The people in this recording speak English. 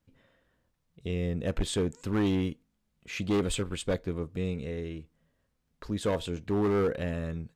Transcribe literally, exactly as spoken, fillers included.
In episode three, she gave us her perspective of being a police officer's daughter and